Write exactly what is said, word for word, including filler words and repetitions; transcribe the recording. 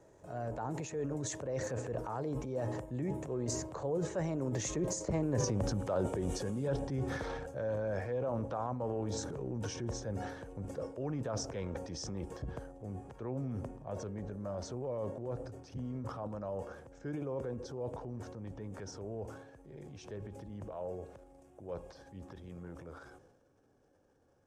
Äh, Dankeschön aussprechen für alle die Leute, die uns geholfen haben, unterstützt haben. Es sind zum Teil pensionierte äh, Herren und Damen, die uns unterstützt haben. Und ohne das geht es nicht. Und darum, also mit einem so einem guten Team kann man auch vorausschauen in Zukunft. Und ich denke, so ist der Betrieb auch gut weiterhin möglich.